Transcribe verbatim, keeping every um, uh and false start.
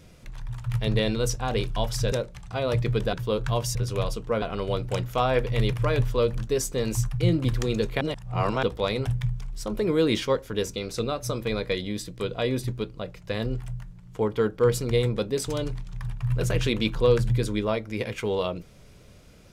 And then let's add a offset. That I like to put that float offset as well. So private on a one point five and a private float distance in between the camera, the plane. Something really short for this game. So not something like I used to put. I used to put like ten for third person game, but this one, let's actually be close because we like the actual um,